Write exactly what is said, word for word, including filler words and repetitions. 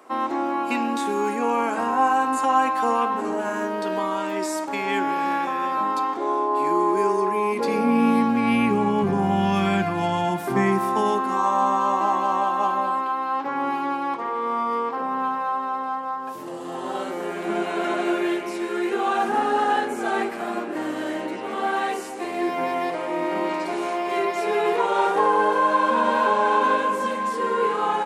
Into your hands I commend my spirit. You will redeem me, O Lord, O faithful God. Father, into your hands I commend my spirit. Into your hands, into your